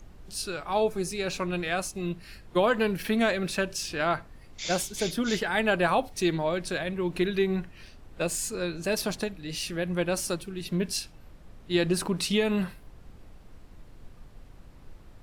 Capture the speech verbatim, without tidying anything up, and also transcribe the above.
auf. Ich sehe ja schon den ersten goldenen Finger im Chat. Ja, das ist natürlich einer der Hauptthemen heute. Andrew Gilding. Das äh, selbstverständlich werden wir das natürlich mit ihr diskutieren.